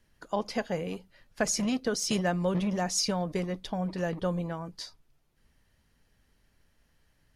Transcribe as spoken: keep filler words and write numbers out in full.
altérée facilite aussi la modulation vers le ton de la dominante.